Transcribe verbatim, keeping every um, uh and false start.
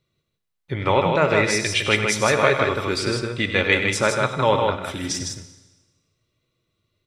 Im Norden Dares entspringen zwei weitere Flüsse, die in der Regenzeit nach Norden abfließen.